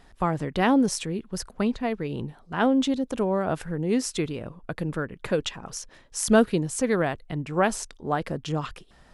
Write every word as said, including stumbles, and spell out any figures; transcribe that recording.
Farther down the street was quaint Irene, lounging at the door of her new studio, a converted coach house, smoking a cigarette and dressed like a jockey.